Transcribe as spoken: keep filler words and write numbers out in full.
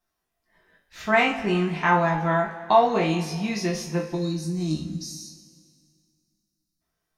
Franklin, however, always uses the boys' names.